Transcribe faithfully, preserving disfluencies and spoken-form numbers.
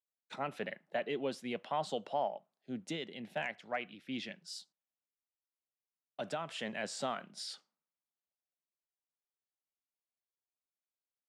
confident that it was the Apostle Paul who did in fact write Ephesians. Adoption as sons.